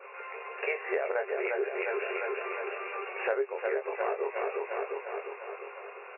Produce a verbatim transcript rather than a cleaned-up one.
¿Qué se habrá sido? ¿Sabe con qué ha tomado?